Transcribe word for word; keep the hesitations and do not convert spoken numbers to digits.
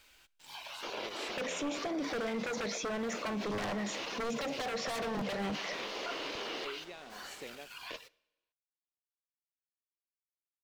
Existen diferentes versiones compiladas, listas para usar en Internet.